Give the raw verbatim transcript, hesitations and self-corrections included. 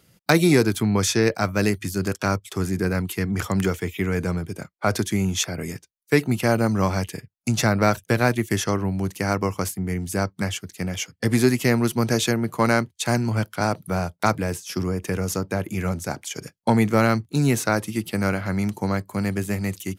اگه یادتون باشه اول اپیزود قبل توضیح دادم که میخوام جافکری رو ادامه بدم، حتی توی این شرایط. فکر میکردم راحته. این چند وقت به قدری فشار روم بود که هر بار خواستیم بریم ضبط نشد که نشد. اپیزودی که امروز منتشر میکنم چند ماه قبل و قبل از شروع اعتراضات در ایران ضبط شده. امیدوارم این یه ساعتی که کنار همیم کمک کنه به ذهنت که